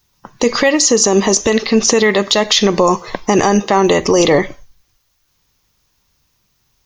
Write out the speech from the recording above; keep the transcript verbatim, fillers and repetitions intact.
The criticism has been considered objectionable and unfounded later.